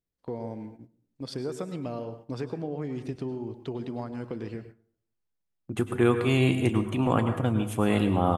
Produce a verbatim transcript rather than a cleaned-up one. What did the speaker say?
con, no sé, desanimado. No sé cómo vos viviste tu, tu último año de colegio. Yo creo que el último año para mí fue el más